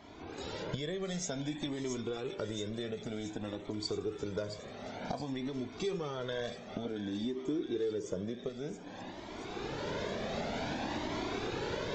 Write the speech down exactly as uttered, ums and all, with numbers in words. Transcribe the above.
இறைவனை சந்திக்க வேண்டும் என்றால் அது எந்த இடத்தில் வைத்து நடக்கும்? சொர்க்கத்தில் தான். அப்ப மிக முக்கியமான ஒரு நியத்து இறைவனை சந்திப்பது.